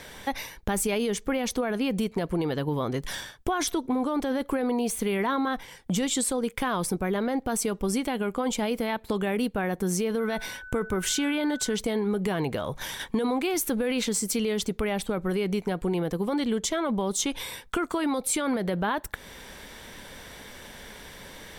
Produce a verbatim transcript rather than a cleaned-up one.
pasi ai është përjashtuar dhjetë ditë nga punimet e kuvendit. Po ashtu mungonte edhe kryeministri Rama, gjë që solli kaos në parlament pasi opozita kërkon që ai të jap llogari para të zgjedhurve për përfshirje në çështjen McGonigal. Në mungesë të Berishës, i cili është i përjashtuar për dhjetë ditë nga punimet e kuvendit, Luciano Bocci kërkoi mocion me debat